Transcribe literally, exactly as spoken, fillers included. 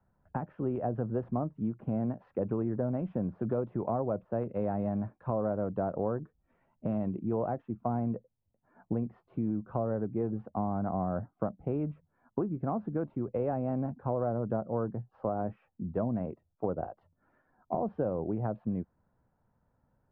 Actually, as of this month, you can schedule your donations. So go to our website, A I N Colorado dot org, and you'll actually find links to Colorado Gives on our front page. I believe you can also go to A I N Colorado dot org slash donate for that. Also, we have some new